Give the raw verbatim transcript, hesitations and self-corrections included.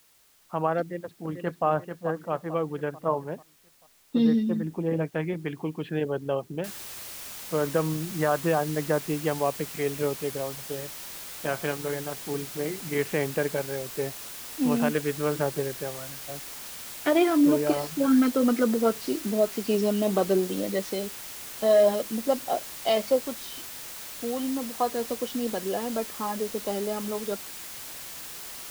हमारा भी ना स्कूल के पास से काफी बार गुजरता हूँ मैं। तो देख के हम्म। बिल्कुल यही लगता है कि बिल्कुल कुछ नहीं बदला उसमें। तो एकदम यादें आने लग जाती है कि हम वहाँ पे खेल रहे होते हैं ग्राउंड पे, या फिर हम लोग है ना स्कूल में गेट से एंटर कर रहे होते हैं। वो हम्म। सारे विजुअल्स आते रहते हैं हमारे पास। अरे हम तो लोग के यार। स्कूल में तो मतलब बहुत सी बहुत सी चीजें हमने बदल दी है। जैसे आ, मतलब अ, ऐसे कुछ स्कूल में बहुत ऐसा कुछ नहीं बदला है, बट हाँ जैसे पहले हम लोग जब